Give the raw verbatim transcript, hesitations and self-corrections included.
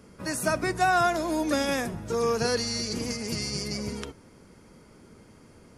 सब जानू मैं तो धरी